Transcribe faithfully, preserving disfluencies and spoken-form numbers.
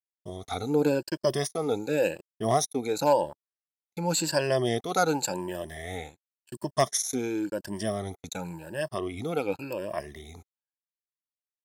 어 다른 노래를 틀까도 했었는데 영화 속에서 티모시 샬라메의 또 다른 장면에 주크박스가 등장하는 그 장면에 바로 이 노래가 흘러요, 알린.